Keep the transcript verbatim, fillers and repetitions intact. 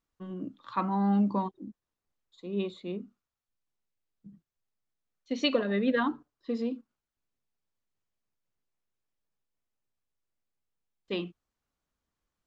jamón con... Sí, sí. Sí, sí, con la bebida. Sí, sí. Sí.